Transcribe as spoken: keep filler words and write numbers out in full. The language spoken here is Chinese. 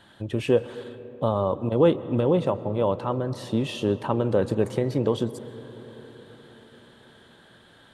就是呃，每位每位小朋友，他们其实他们的这个天性都是